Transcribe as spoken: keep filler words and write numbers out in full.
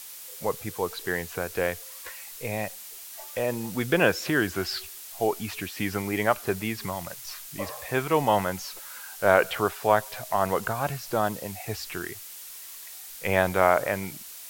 what people experienced that day. And and we've been in a series this whole Easter season leading up to these moments, these pivotal moments uh, to reflect on what God has done in history. And uh, and